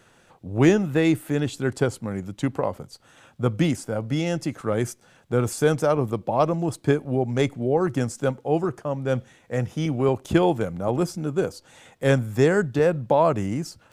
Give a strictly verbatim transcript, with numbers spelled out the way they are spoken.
When they finish their testimony, the two prophets, the beast, that will be Antichrist, that ascends out of the bottomless pit, will make war against them, overcome them, and he will kill them. Now listen to this. And their dead bodies